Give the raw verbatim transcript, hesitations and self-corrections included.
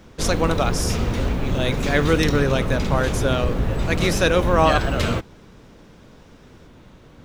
Just like one of us. Like, I really, really like that part. So, like you said, overall... Yeah, I don't know.